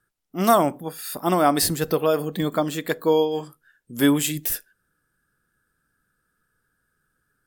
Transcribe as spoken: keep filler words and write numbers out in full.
No, ano, já myslím, že tohle je vhodný okamžik jako využít